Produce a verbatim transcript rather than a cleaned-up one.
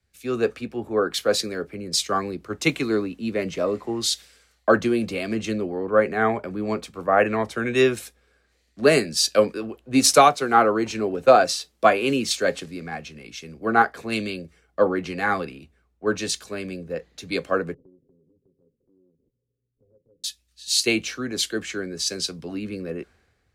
feel that people who are expressing their opinions strongly, particularly evangelicals, are doing damage in the world right now, and we want to provide an alternative lens. Um, these thoughts are not original with us by any stretch of the imagination. We're not claiming originality. We're just claiming that to be a part of it, stay true to Scripture in the sense of believing that it